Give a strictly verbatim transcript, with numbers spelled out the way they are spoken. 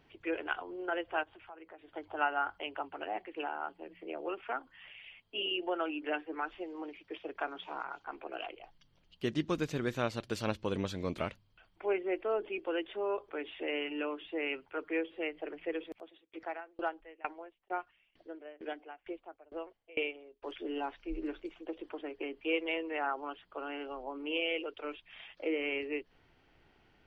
Una de estas fábricas está instalada en Camponera, que es la cervecería Wolfram, y bueno, y las demás en municipios cercanos a Camponoraya. ¿Qué tipos de cervezas artesanas podremos encontrar? Pues de todo tipo. De hecho, pues eh, los eh, propios eh, cerveceros os explicarán durante la muestra, donde, durante la fiesta, perdón, eh, pues las, los distintos tipos de que tienen, algunos con, con miel, otros eh, de